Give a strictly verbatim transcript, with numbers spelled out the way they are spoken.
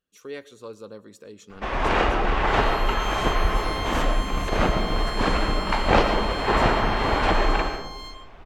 three exercises at every station. And